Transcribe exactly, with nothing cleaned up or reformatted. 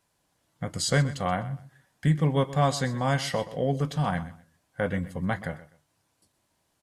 At the same time, people were passing my shop all the time, heading for Mecca.